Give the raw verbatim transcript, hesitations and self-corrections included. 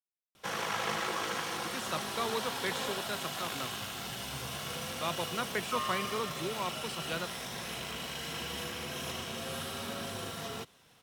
क्योंकि सबका वो जो पेट शो होता है, सबका अपना-अपना। तो आप अपना पेट शो फाइंड करो जो आपको सबसे ज़्यादा